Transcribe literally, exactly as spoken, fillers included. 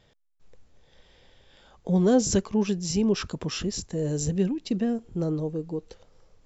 у нас закружит зимушка пушистая заберу тебя на новый год